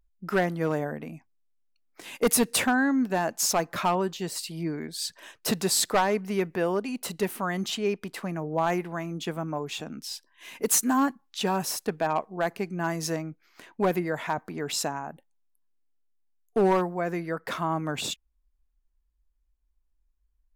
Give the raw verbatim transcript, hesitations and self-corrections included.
granularity. It's a term that psychologists use to describe the ability to differentiate between a wide range of emotions. It's not just about recognizing whether you're happy or sad, or whether you're calm or stressed.